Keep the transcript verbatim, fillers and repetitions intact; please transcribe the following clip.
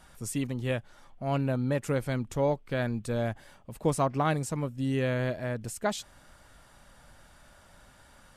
this evening here on uh, Metro F M Talk, and uh, of course outlining some of the uh, uh, discussion.